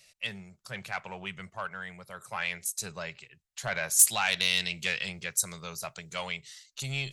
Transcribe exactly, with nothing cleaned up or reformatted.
in Claim Capital, we've been partnering with our clients to like try to slide in and get and get some of those up and going. Can you